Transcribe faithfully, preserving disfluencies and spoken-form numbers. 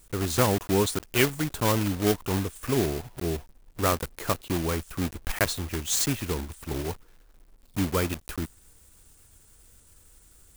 The result was that every time you walked on the floor, or rather cut your way through the passengers seated on the floor, you waited three